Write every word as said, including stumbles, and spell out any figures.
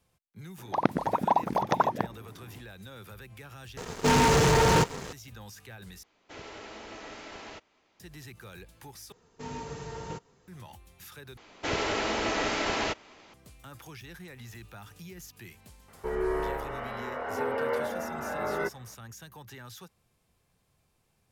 Nouveau, devenez propriétaire de votre villa neuve avec garage et résidence calme et des écoles pour seulement frais de... Un projet réalisé par I S P. Pierre Immobilier zéro quatre soixante-seize soixante-cinq cinquante et un soixante.